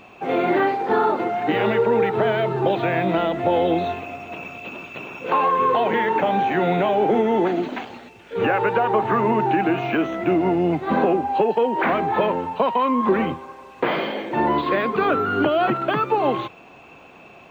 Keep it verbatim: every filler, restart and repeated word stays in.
Yummy fruity pebbles in our bowls. Oh, oh, here comes you-know-who. Yabba-dabba fruit, delicious do. Oh, ho, ho, I'm hu- hungry. Santa, my pebbles!